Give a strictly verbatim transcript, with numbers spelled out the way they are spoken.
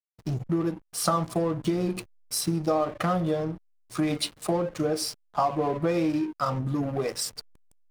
included Sanford Lake, Cedar Canyon, Fridge Fortress, Harbor Bay, and Blue West.